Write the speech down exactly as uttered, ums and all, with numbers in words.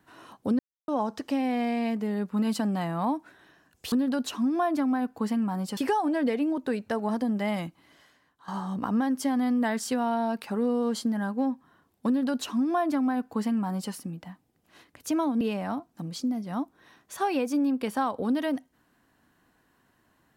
오늘도 어떻게들 보내셨나요? 오늘도 정말 정말 고생 많으셨어요. 비가 오늘 내린 곳도 있다고 하던데 아, 만만치 않은 날씨와 겨루시느라고 오늘도 정말 정말 고생 많으셨습니다. 그치만 오늘이에요. 너무 신나죠? 서예진님께서 오늘은